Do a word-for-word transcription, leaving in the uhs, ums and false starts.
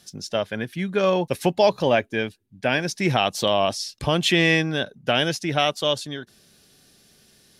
and stuff. And if you go the Football Collective, Dynasty Hot Sauce, punch in Dynasty Hot Sauce in your